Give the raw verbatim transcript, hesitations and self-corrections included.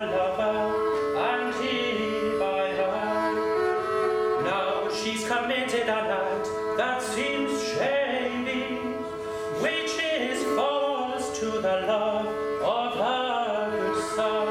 And he by her. Now she's committed a night that seems shady, which is false to the love of her good son.